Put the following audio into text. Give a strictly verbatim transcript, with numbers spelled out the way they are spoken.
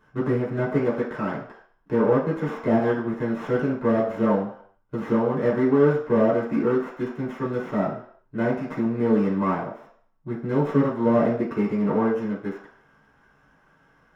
but they have nothing of the kind. Their orbits are scattered within a certain broad zone, a zone everywhere as broad as the Earth's distance from the Sun, ninety-two million miles, with no sort of law indicating an origin of this